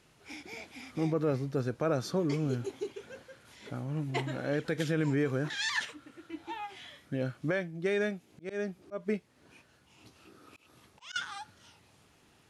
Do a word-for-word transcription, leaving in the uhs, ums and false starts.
Un pato de fruta se para solo, mira. Cabrón, este que es el viejo, ya. Ya, ven, Jaden, Jaden, papi.